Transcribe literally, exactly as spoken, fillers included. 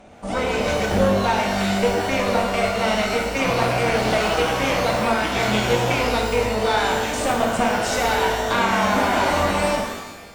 Summertime shine.